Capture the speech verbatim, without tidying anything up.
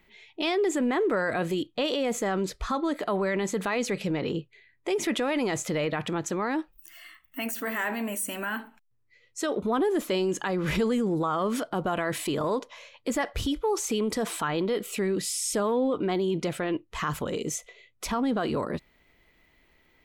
and is a member of the A A S M's Public Awareness Advisory Committee. Thanks for joining us today, Doctor Matsumura. Thanks for having me, Seema. So one of the things I really love about our field is that people seem to find it through so many different pathways. Tell me about yours.